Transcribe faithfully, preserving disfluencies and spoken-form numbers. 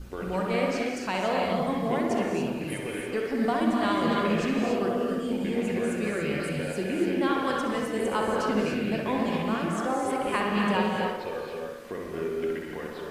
mortgage, title, and home warranty fees. Your combined knowledge brings you over eighty years of experience, so you do not want to miss this opportunity that only my stars academy dot com.